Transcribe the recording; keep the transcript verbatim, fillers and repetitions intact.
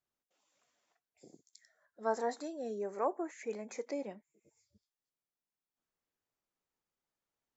Возрождение Европы, Филин четыре.